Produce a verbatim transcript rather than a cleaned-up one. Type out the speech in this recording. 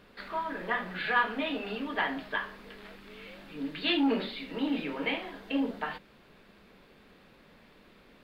Quand le n'a jamais mis au dans ça. Une vieille moussue millionnaire et une passe.